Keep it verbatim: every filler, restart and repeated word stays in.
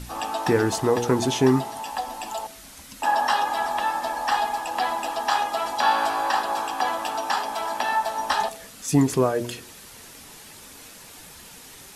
There is no transition. Seems like